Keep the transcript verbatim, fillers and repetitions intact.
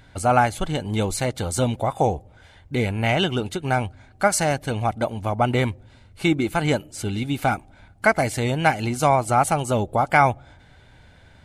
Ở Gia Lai xuất hiện nhiều xe chở rơm quá khổ. Để né lực lượng chức năng, các xe thường hoạt động vào ban đêm. Khi bị phát hiện, xử lý vi phạm, các tài xế nại lý do giá xăng dầu quá cao